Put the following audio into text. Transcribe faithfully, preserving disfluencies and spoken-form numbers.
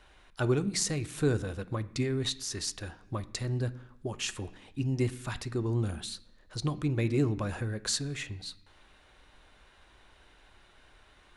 I will only say further that my dearest sister, my tender, watchful, indefatigable nurse, has not been made ill by her exertions.